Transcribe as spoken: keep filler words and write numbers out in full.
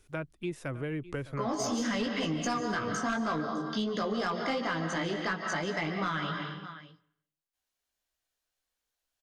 That is a very personal. 嗰次喺坪洲南山路見到有雞蛋仔、格仔餅賣。